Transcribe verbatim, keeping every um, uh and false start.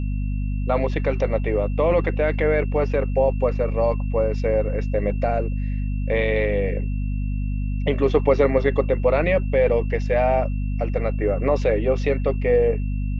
la música alternativa. Todo lo que tenga que ver, puede ser pop, puede ser rock, puede ser este, metal, eh, incluso puede ser música contemporánea, pero que sea alternativa. No sé, yo siento que